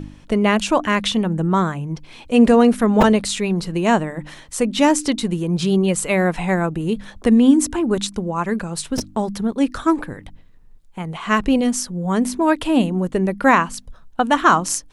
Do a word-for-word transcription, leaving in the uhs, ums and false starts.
The natural action of the mind, in going from one extreme to the other, suggested to the ingenious heir of Harrowby the means by which the water ghost was ultimately conquered, and happiness once more came within the grasp of the house